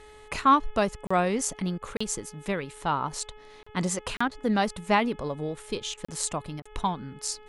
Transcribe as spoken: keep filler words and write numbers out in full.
Carp both grows and increases very fast, and is accounted the most valuable of all fish for the stocking of ponds.